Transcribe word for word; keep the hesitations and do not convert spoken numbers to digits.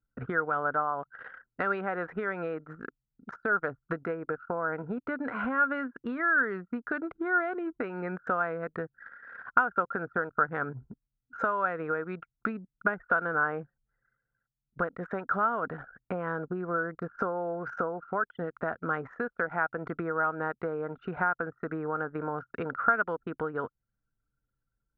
hear well at all. And we had his hearing aids service the day before, and he didn't have his ears. He couldn't hear anything, and so I had to, I was so concerned for him. So anyway, we, we, my son and I went to Saint Cloud, and we were just so, so fortunate that my sister happened to be around that day, and she happens to be one of the most incredible people you'll